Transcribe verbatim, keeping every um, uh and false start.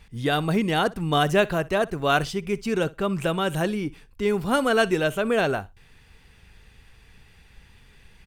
या महिन्यात माझ्या खात्यात वार्षिकीची रक्कम जमा झाली तेव्हा मला दिलासा मिळाला.